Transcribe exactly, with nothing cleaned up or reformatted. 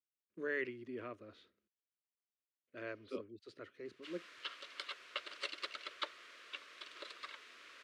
rarely do you have that. Um, so, so it's just that case, but like